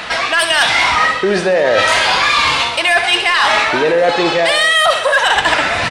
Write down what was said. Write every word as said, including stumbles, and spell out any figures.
Nanga. Who's there? Interrupting cow. The interrupting cow.